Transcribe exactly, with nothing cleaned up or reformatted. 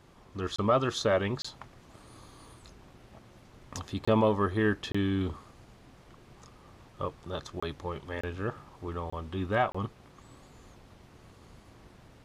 there's some other settings. If you come over here to, oh, that's Waypoint Manager. We don't want to do that one.